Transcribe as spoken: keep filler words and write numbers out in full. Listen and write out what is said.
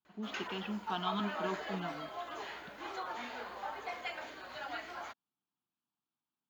Acústica és un fenomen prou conegut.